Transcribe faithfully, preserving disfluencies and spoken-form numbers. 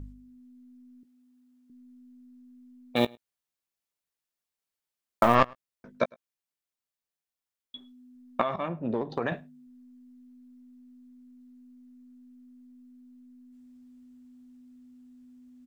And हाँ, त हाँ, हाँ, दो थोड़े।